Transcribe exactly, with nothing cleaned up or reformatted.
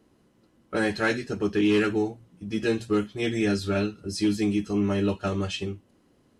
When I tried it about a year ago, it didn't work nearly as well as using it on my local machine.